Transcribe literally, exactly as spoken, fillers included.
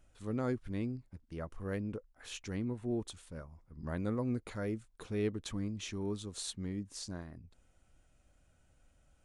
Through an opening at the upper end, a stream of water fell and ran along the cave, clear between shores of smooth sand.